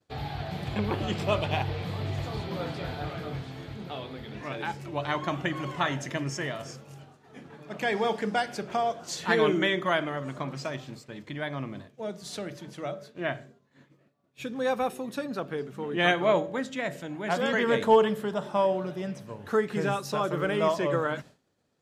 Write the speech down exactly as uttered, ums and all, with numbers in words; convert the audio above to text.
What you got there? Oh, I'm not going to right, uh, well, how come people have paid to come to see us? Okay, welcome back to part two. Hang on, me and Graham are having a conversation, Steve. Can you hang on a minute? Well, sorry to interrupt. Yeah. Shouldn't we have our full teams up here before we... Yeah, well, where's Jeff and where's Creaky? Have you been recording through the whole of the interval? Creaky's outside with an e-cigarette.